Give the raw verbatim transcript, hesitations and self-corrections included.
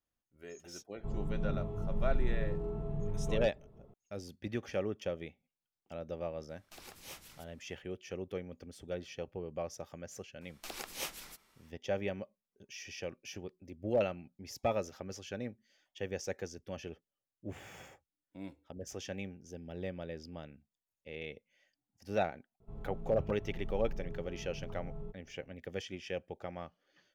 וזה פרויקט שהוא עובד עליו, חבל יהיה... אז תראה, אז בדיוק שאלו את שווי על הדבר הזה, על ההמשכיות, שאלו אותו אם אתה מסוגל להישאר פה בברסה חמש עשרה שנים, וצ'אבי, שדיברו על המספר הזה חמש עשרה שנים, שווי עשה כזה תנועה של אוף, חמש עשרה שנים זה מלא מלא זמן. ואתה יודע, כל הפוליטיקלי קורקט, אני מקווה להישאר שם כמה, אני מקווה להישאר פה כמה